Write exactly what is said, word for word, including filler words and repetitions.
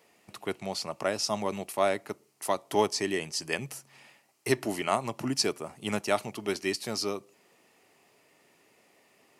което може да се направи, само едно това е, като това, този целият инцидент е по вина на полицията и на тяхното бездействие за